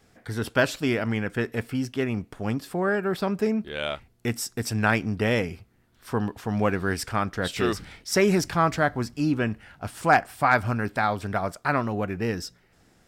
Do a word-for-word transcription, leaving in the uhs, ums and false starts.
Because especially, I mean, if it, if he's getting points for it or something, yeah, it's it's a night and day from from whatever his contract is. Say his contract was even a flat five hundred thousand dollars. I don't know what it is.